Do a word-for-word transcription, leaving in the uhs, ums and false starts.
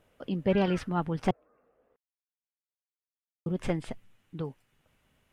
imperialismoa bultzatzea burutzen du.